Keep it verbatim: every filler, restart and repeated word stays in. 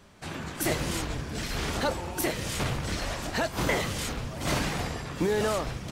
無能。